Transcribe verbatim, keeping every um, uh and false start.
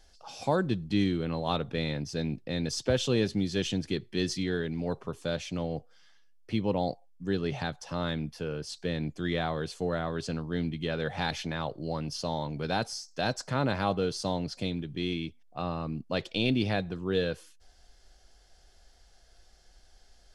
hard to do in a lot of bands. And, and especially as musicians get busier and more professional, people don't really have time to spend three hours, four hours in a room together hashing out one song. But that's, that's kind of how those songs came to be. Um, like Andy had the riff